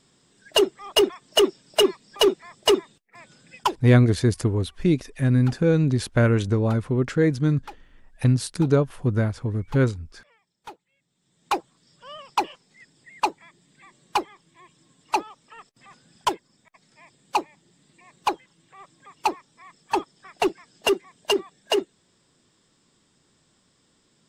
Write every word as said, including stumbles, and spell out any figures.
The younger sister was piqued and in turn disparaged the life of a tradesman and stood up for that of a peasant.